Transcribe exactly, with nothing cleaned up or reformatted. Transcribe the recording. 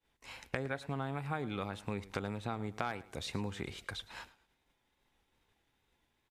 Leiras mä näin haillohas muihtolemme saami taittas ja musiikkas.